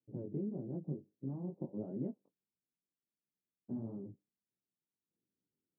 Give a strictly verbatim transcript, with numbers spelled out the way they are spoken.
thời tiết là nó thuận nó thuận lợi nhất. Ờ.